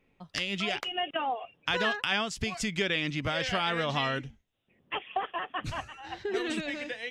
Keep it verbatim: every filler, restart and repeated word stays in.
Angie, like an adult. I don't I don't speak too good, Angie, but yeah, I try Angie. real hard. No, speaking to